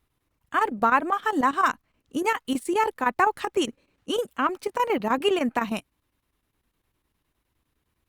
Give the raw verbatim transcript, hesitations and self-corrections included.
ᱟᱨ ᱵᱟᱨ ᱢᱟᱦᱟ ᱞᱟᱦᱟ ᱤᱧᱟᱹᱜ ᱤ ᱥᱤ ᱟᱨ ᱠᱟᱴᱟᱣ ᱠᱷᱟᱹᱛᱤᱨ ᱤᱧ ᱟᱢ ᱪᱮᱛᱟᱱ ᱨᱮ ᱨᱟᱹᱜᱤ ᱞᱮᱱ ᱛᱟᱦᱮᱸ ᱾